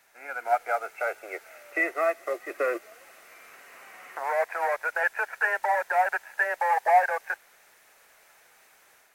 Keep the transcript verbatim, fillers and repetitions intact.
Yeah, there might be others chasing you. Cheers, mate. Talk to you soon. Roger, roger. Now, just stand by, David. Stand by, wait. I'll just...